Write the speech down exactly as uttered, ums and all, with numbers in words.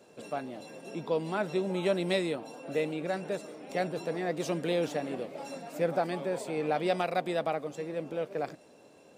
España, y con más de un millón y medio de emigrantes que antes tenían aquí su empleo y se han ido. Ciertamente, si la vía más rápida para conseguir empleo es que la gente